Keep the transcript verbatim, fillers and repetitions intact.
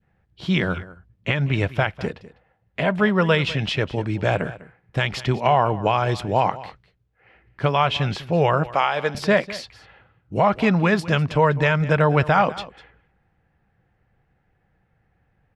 hear, and be affected. Every relationship will be better thanks to our wise walk. Colossians four, five, and six. Walk in wisdom toward them that are without.